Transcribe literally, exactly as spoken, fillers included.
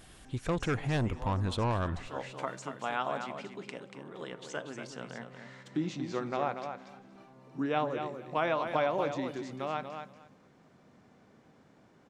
He felt her hand upon his arm. Parts of biology, people get really upset with each other. Species are not reality. Bio- biology does not